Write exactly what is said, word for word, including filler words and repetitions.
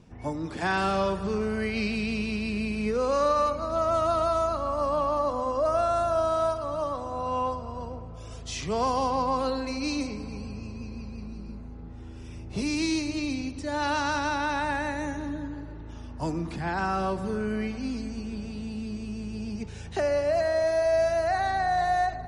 On Calvary, oh, surely he died on Calvary. Hey.